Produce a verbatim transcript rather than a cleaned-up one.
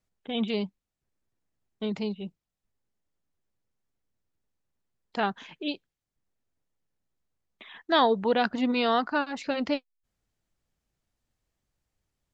Entendi, entendi. Tá. E, não, o buraco de minhoca, acho que eu entendi.